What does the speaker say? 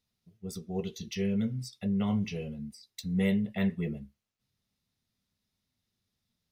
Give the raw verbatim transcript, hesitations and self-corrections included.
was awarded to Germans and non-Germans, to men and women.